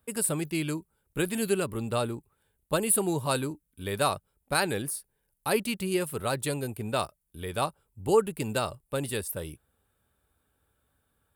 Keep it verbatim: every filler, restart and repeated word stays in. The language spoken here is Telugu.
స్థానిక సమితిలు, ప్రతినిధుల బృందాలు, పని సమూహాలు లేదా ప్యానెల్స్ ఐటిటిఎఫ్ రాజ్యాంగం కింద లేదా బోర్డు కింద పనిచేస్తాయి.